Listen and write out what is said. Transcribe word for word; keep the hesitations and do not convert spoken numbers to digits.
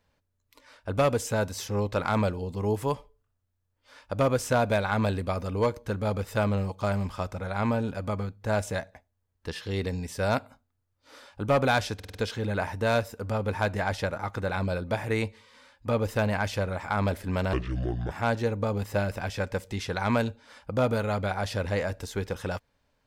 الباب السادس شروط العمل وظروفه. الباب السابع العمل لبعض الوقت. الباب الثامن الوقاية من مخاطر العمل. الباب التاسع تشغيل النساء. الباب العاشر تشغيل الأحداث. الباب الحادي عشر عقد العمل البحري. الباب الثاني عشر عمل في المناجم والمحاجر. الباب الثالث عشر تفتيش العمل. الباب الرابع عشر هيئة تسوية الخلاف.